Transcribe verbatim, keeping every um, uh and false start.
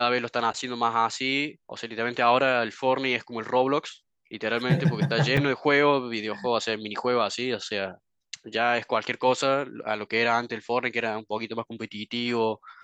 cada vez lo están haciendo más así. O sea, literalmente ahora el Fortnite es como el Roblox, literalmente, porque está lleno de juegos, videojuegos, o sea, minijuegos así, o sea, ya es cualquier cosa a lo que era antes el Fortnite, que era un poquito más competitivo.